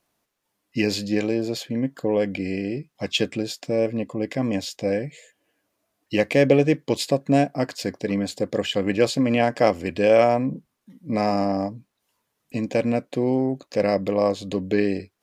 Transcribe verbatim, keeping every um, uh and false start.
jezdili se svými kolegy a četli jste v několika městech. Jaké byly ty podstatné akce, kterými jste prošel? Viděl jsem i nějaká videa na internetu, která byla z doby